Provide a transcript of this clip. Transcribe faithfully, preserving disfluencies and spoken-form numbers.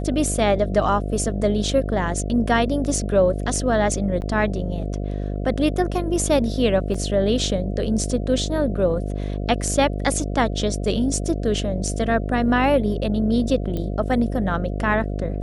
to be said of the office of the leisure class in guiding this growth as well as in retarding it, but little can be said here of its relation to institutional growth except as it touches the institutions that are primarily and immediately of an economic character.